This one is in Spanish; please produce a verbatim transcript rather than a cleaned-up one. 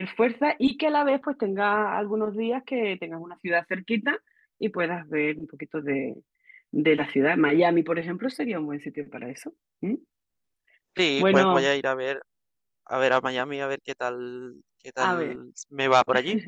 fuerza y que a la vez pues tengas algunos días que tengas una ciudad cerquita y puedas ver un poquito de, de la ciudad. Miami, por ejemplo, sería un buen sitio para eso. ¿Mm? Sí, pues voy Bueno, a ir a ver, a ver a Miami, a ver qué tal, qué a ver. tal me va por allí.